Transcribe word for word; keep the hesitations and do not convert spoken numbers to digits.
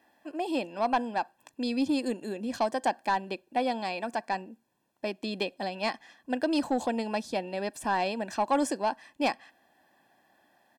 ไม่เห็นว่ามันแบบมีวิธีอื่นๆที่เขาจะจัดการเด็กได้ยังไงนอกจากการไปตีเด็กอะไรเงี้ยมันก็มีครูคนนึงมาเขียนในเว็บไซต์เหมือนเขาก็รู้สึกว่าเนี่ย